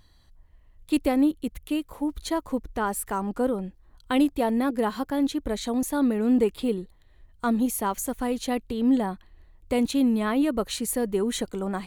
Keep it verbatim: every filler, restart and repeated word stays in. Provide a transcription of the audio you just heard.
की त्यांनी इतके खूपच्या खूप तास काम करून आणि त्यांना ग्राहकांची प्रशंसा मिळूनदेखील आम्ही साफसफाईच्या टीमला त्यांची न्याय्य बक्षिसं देऊ शकलो नाही.